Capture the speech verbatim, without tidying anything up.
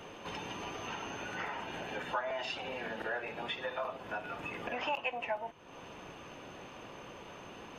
The friend, she didn't even barely knew. She didn't know nothing of you. You can't get in trouble.